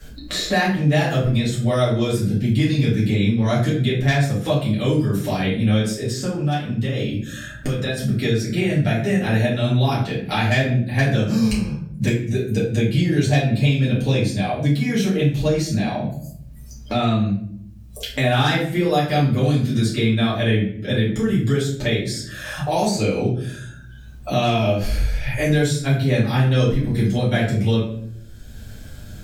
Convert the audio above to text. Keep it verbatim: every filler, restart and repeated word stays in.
stacking that up against where I was at the beginning of the game, where I couldn't get past the fucking ogre fight, you know, it's it's so night and day. But that's because, again, back then I hadn't unlocked it. I hadn't had the the the, the, the gears hadn't came into place now. The gears are in place now, um, and I feel like I'm going through this game now at a at a pretty brisk pace. Also, uh, and there's again, I know people can point back to Blood.